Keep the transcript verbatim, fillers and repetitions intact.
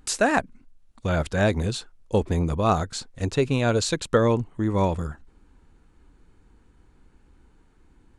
"What's that?" laughed Agnes, opening the box, and taking out a six barrelled revolver.